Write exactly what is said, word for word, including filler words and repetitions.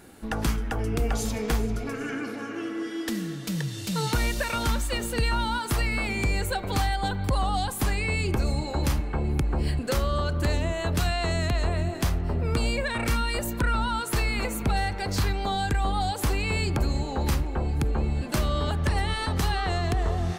Витерла всі сльози, заплела коси, йду до тебе, мій герой з прози, спека чи морози, йду.